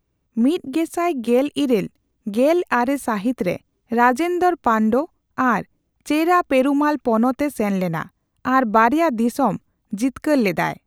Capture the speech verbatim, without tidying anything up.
ᱢᱤᱛᱜᱮᱥᱟᱭ ᱜᱮᱞ ᱤᱨᱟᱹᱞ ᱼᱜᱮᱞ ᱟᱨᱮ ᱥᱟᱹᱦᱤᱛ ᱨᱮ ᱨᱟᱡᱮᱱᱫᱚᱨᱚ ᱯᱟᱱᱰᱚ ᱟᱨ ᱪᱮᱨᱟ ᱯᱮᱨᱩᱢᱟᱞ ᱯᱚᱱᱚᱛ ᱮ ᱥᱮᱱ ᱞᱮᱱᱟ ᱟᱨ ᱵᱟᱨᱭᱟ ᱫᱤᱥᱚᱢ ᱡᱤᱛᱠᱟᱹᱨ ᱞᱮᱫᱟᱭ ᱾